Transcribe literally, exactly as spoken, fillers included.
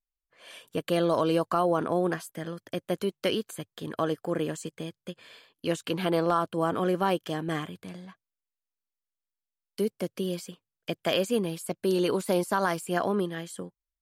Ja kello oli jo kauan ounastellut, että tyttö itsekin oli kuriositeetti, joskin hänen laatuaan oli vaikea määritellä. Tyttö tiesi, että esineissä piili usein salaisia ominaisuuksia,